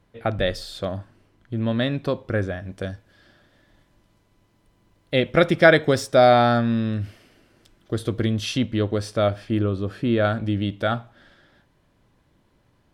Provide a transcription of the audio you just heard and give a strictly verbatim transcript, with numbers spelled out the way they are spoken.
adesso, il momento presente. E praticare questa, questo principio, questa filosofia di vita